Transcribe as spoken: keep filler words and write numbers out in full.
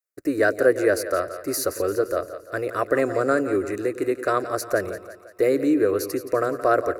ती यात्रा जी आसता ती सफल जाता आनी आपणें मनान येवजिल्लें कितें काम आसता न्ही तेंय बी वेवस्थीतपणान पार पडटा.